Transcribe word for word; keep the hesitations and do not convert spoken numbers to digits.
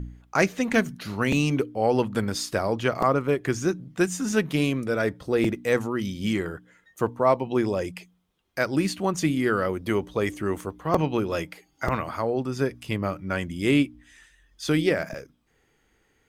I think I've drained all of the nostalgia out of it because th- this is a game that I played every year for probably like at least once a year. I would do a playthrough for probably like, I don't know, how old is it? Came out in ninety-eight. So yeah,